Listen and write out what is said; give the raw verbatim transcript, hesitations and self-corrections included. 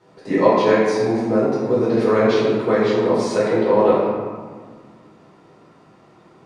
the object's movement with a differential equation of second order.